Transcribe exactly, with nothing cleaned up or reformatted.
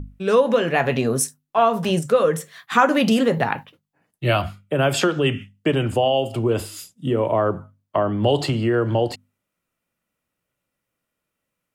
global revenues of these goods. How do we deal with that? Yeah, and I've certainly been involved with, you know, our our multi-year, multi